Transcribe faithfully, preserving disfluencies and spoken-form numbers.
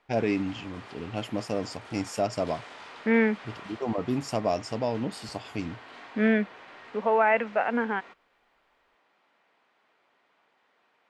رينج ما بتقوللهاش مثلًا صاحيين الساعة سبعة إمم. بتقولي له ما بين سبعة لسبعة ونُص صحّيني. إمم، وهو عرف بقى أنا ه